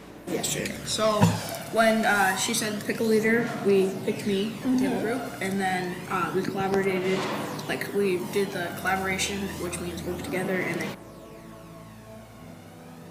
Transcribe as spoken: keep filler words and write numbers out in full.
yesterday. So when uh, she said pick a leader, we picked me in the table group, and then uh, we collaborated. Like we did the collaboration, which means work together, and then